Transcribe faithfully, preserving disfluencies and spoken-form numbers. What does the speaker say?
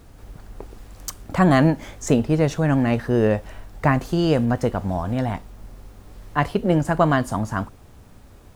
ถ้างั้นสิ่งที่จะช่วยน้องไนท์คือการที่มาเจอกับหมอเนี่ยแหละอาทิตย์หนึ่งสักประมาณ สองถึงสาม